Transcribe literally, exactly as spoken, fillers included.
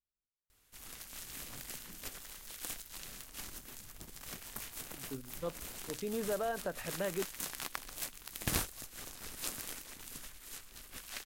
بالظبط. وفي ميزه بقى انت هتحبها جدا.